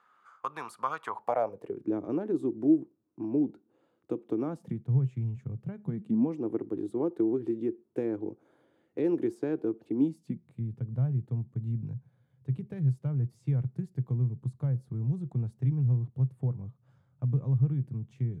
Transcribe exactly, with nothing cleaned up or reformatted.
Одним з багатьох параметрів для аналізу був муд, тобто настрій того чи іншого треку, який можна вербалізувати у вигляді тегу. Angry, Sad, Optimistic і так далі і тому подібне. Такі теги ставлять всі артисти, коли випускають свою музику на стрімінгових платформах, аби алгоритм чи